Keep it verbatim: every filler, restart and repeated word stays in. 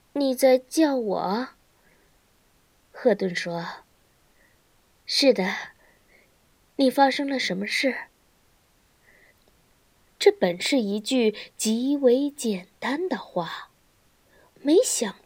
你在叫我？赫顿说。是的，你发生了什么事？这本是一句极为简单的话，没想